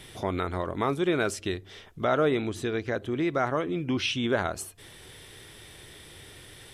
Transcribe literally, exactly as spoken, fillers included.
خواندن ها را. منظور این است که برای موسیقی کتولی به هر حال این دو شیوه هست.